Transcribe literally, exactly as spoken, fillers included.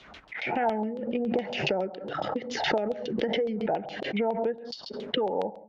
Rhan Ungellog Chwitffordd Deheubarth Roberts Do.